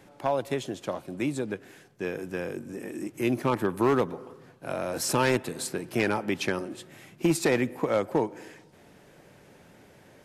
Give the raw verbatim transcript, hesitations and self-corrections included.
politicians talking. These are the, the, the, the incontrovertible uh, scientists that cannot be challenged. He stated, qu uh, quote,